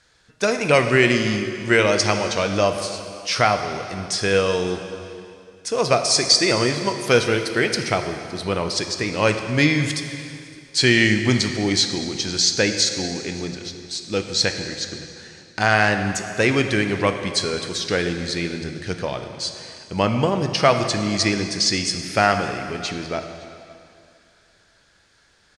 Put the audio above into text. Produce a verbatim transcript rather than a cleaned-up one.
I don't think I really realised how much I loved travel until, until I was about sixteen. I mean, it was my first real experience of travel was when I was sixteen. I'd moved to Windsor Boys School, which is a state school in Windsor, local secondary school. And they were doing a rugby tour to Australia, New Zealand and the Cook Islands. And my mum had travelled to New Zealand to see some family when she was about